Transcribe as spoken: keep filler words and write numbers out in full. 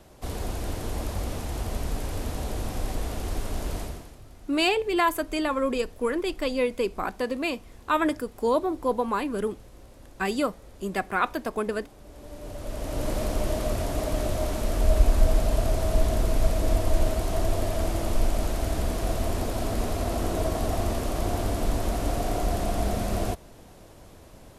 மேல் விலாசத்தில் அவளுடைய குழந்தை கையெழுத்தை பார்த்ததுமே அவனுக்கு கோபம் கோபமாய் வரும். ஐயோ, இந்த பிராப்தத்தை கொண்டு வந்து